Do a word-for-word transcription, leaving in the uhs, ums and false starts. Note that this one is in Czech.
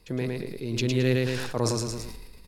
těmi inženýry roz,